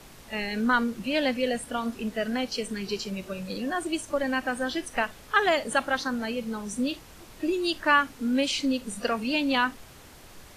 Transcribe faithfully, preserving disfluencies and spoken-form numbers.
Mam wiele, wiele stron w internecie, znajdziecie mnie po imieniu, nazwisko Renata Zarzycka, ale zapraszam na jedną z nich, klinika myślnik zdrowienia